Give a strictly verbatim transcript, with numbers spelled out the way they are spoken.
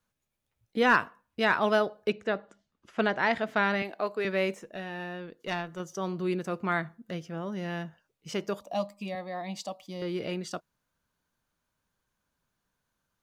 Ja, ja, alhoewel ik dat vanuit eigen ervaring ook weer weet, uh, ja, dat dan doe je het ook maar, weet je wel. Je, je zet toch elke keer weer een stapje, je ene stap